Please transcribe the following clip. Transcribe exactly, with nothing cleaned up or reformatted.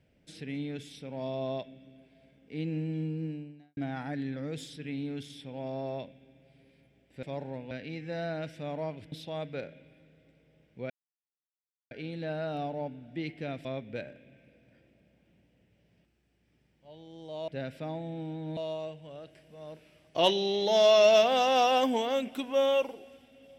يسرا إن مع العسر يسرا ففرغ إذا فرغت فانصب وإلى ربك فارغب الله أكبر الله أكبر.